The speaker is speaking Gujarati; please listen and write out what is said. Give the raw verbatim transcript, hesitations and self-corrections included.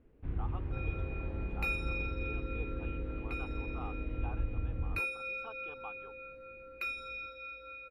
ગ્રાહક કહે છે, જ્યારે તમે તે અંગે કંઈ કરવાના નહોતા ત્યારે તમે મારો પ્રતિસાદ કેમ માંગ્યો?